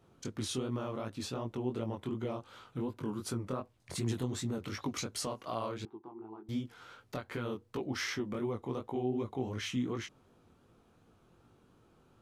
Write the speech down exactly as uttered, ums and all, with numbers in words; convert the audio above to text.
přepisujeme a vrátí se nám to od dramaturga nebo od producenta s tím, že to musíme trošku přepsat a že to tam neladí, tak to už beru jako takovou jako horší, horší